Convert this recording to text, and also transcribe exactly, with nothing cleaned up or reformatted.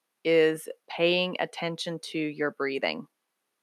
is paying attention to your breathing.